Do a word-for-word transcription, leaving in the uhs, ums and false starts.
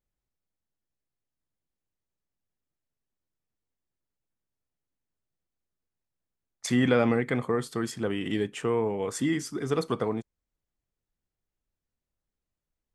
Sí, la de American Horror Story sí la vi. Y de hecho, sí, es, es de los protagonistas.